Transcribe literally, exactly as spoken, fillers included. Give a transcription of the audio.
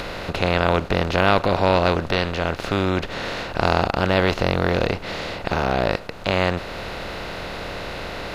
came, I would binge on alcohol, I would binge on food, uh, on everything really. Uh, and